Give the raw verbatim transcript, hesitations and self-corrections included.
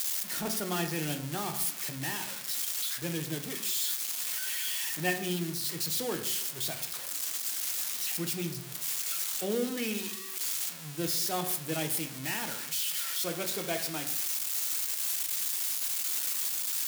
customize it enough to matter, then there's no juice. And that means it's a storage receptacle, which means only the stuff that I think matters. So like, let's go back to my